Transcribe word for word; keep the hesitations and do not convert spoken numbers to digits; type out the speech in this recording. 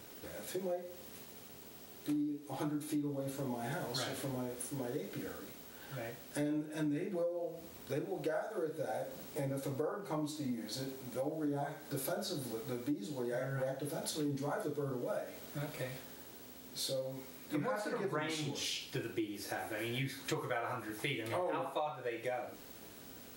It might be one hundred feet away from my house right. or from my from my apiary. Right. And and they will they will gather at that, and if a bird comes to use it, they'll react defensively. The bees will react, right. react defensively and drive the bird away. Okay. So. And what sort of range do the bees have? I mean, you talk about one hundred feet. I mean, oh, how far do they go?